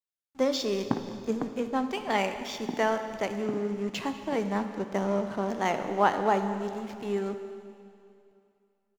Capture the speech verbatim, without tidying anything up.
Then she is is something like she tell that you you trust her enough to tell her like what what you really feel.